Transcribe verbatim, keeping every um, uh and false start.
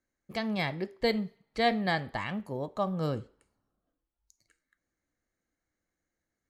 căn nhà đức tin trên nền tảng của con người.